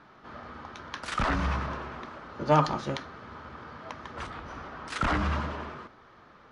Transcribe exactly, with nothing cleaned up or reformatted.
C'est ça en français.